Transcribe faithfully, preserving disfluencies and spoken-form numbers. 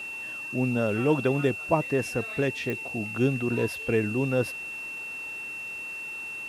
un loc de unde poate să plece cu gândurile spre lună,